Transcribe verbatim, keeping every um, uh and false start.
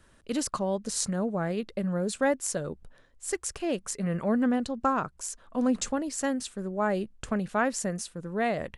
It is called the Snow White and Rose Red soap. Six cakes in an ornamental box, only twenty cents for the white, twenty-five cents for the red.